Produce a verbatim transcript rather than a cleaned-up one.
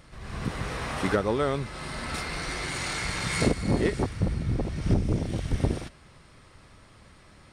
You gotta learn. Yeah.